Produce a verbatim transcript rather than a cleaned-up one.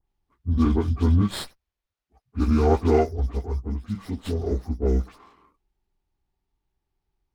bin selber Internist, Geriater und habe eine Palliativstation aufgebaut.